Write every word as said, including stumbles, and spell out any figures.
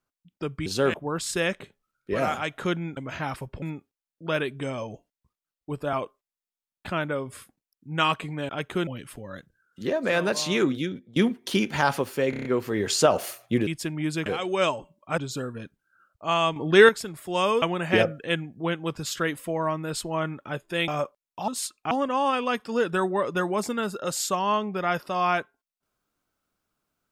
the beats were sick. Yeah, I, I couldn't half a point let it go without kind of knocking that. I couldn't wait for it. Yeah, man, so, that's um, you. You you keep half a Faygo for yourself. You beats and music. I will. I deserve it. Um, lyrics and flow. I went ahead yep. and went with a straight four on this one. I think uh, all, all in all, I liked the lyrics. There were there wasn't a, a song that I thought